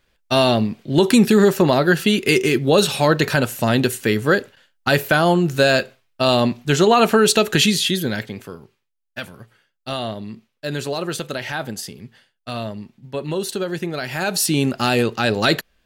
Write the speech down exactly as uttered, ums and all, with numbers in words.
Um, looking through her filmography, it, it was hard to kind of find a favorite. I found that um, there's a lot of her stuff because she's she's been acting forever, um, and there's a lot of her stuff that I haven't seen. Um, but most of everything that I have seen, I I like.